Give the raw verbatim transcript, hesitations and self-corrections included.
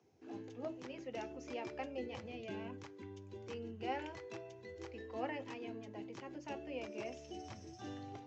Lalu ini sudah aku siapkan minyaknya ya, tinggal digoreng ayamnya tadi satu-satu ya guys.